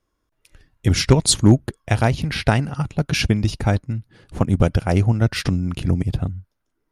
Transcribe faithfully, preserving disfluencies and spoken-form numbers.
Im Sturzflug erreichen Steinadler Geschwindigkeiten von über dreihundert Stundenkilometern.